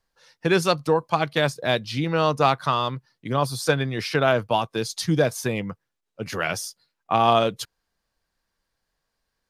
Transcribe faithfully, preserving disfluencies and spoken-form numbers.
hit us up, dorkpodcast at gmail dot com. You can also send in your should I have bought this to that same address. Uh,